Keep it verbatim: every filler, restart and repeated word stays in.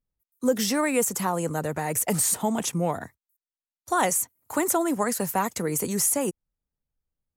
luxurious Italian leather bags, and so much more. Plus, Quince only works with factories that use safe,